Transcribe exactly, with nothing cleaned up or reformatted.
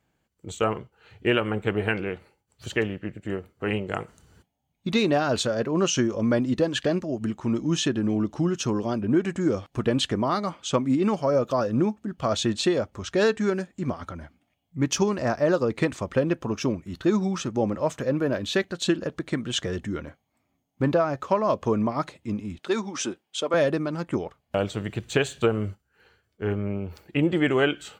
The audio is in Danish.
Så, eller man kan behandle forskellige byttedyr på én gang. Ideen er altså at undersøge, om man i dansk landbrug vil kunne udsætte nogle kuldetolerante nyttedyr på danske marker, som i endnu højere grad end nu vil parasitere på skadedyrene i markerne. Metoden er allerede kendt fra planteproduktion i drivhuse, hvor man ofte anvender insekter til at bekæmpe skadedyrene. Men der er koldere på en mark end i drivhuset, så hvad er det, man har gjort? Altså, vi kan teste dem øhm, individuelt